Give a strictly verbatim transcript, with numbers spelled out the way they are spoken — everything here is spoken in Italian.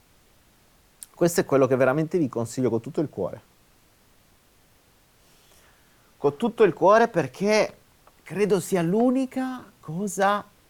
Questo è quello che veramente vi consiglio con tutto il cuore. Con tutto il cuore, perché credo sia l'unica cosa